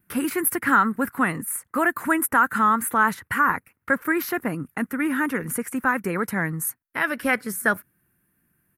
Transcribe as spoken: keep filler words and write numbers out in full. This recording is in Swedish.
Vacations to come with Quince. Go to quince.com slash pack for free shipping and three sixty-five day returns. Ever catch yourself